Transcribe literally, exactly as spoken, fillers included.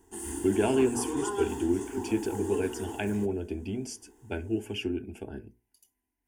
Bulgariens Fußballidol quittierte aber bereits nach einem Monat den Dienst beim hochverschuldeten Verein.